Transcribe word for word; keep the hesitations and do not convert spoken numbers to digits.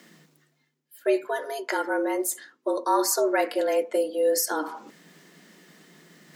Frequently governments will also regulate the use of